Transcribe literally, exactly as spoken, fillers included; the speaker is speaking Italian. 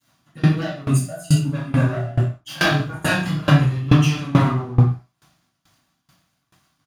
riguardo gli spazi occupati dall'aria, ciò è importante per avere il longitudine del volo.